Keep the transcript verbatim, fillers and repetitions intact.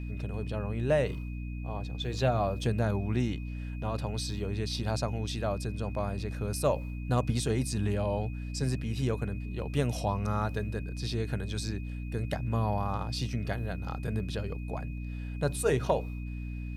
你可能会比较容易累啊，想睡觉、倦怠无力，然后同时有一些其他上呼吸道的症状，包含一些咳嗽，然后鼻水一直流，甚至鼻涕有可能有变黄啊等等的，这些可能就是跟感冒啊、细菌感染啊等等比较有关。那最后